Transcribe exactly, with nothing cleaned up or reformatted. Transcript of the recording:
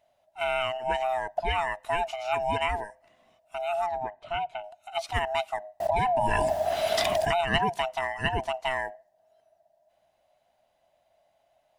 and whether you're a player or coach or whatever, and you hear the word tanking, it's going to make your blood boil. I don't think they're, I don't think they're